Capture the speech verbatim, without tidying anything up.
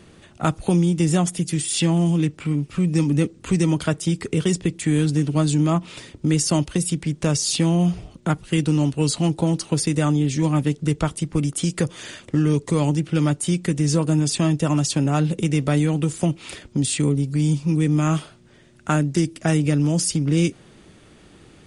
a promis des institutions les plus, plus, dé, plus démocratiques et respectueuses des droits humains, mais sans précipitation. Après de nombreuses rencontres ces derniers jours avec des partis politiques, le corps diplomatique, des organisations internationales et des bailleurs de fonds. Monsieur Oligui Nguema a, dé, a également ciblé